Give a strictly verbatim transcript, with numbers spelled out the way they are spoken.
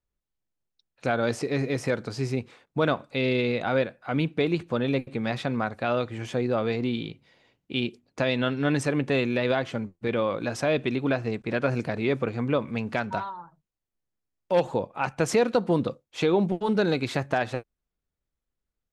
Claro, es, es- es cierto, sí, sí. Bueno, eh, a ver, a mí pelis, ponele que me hayan marcado, que yo haya ido a ver y, y está bien, no, no necesariamente de live action, pero la saga de películas de Piratas del Caribe, por ejemplo, me encanta. Ah, Ojo, hasta cierto punto. Llegó un punto en el que ya está, ya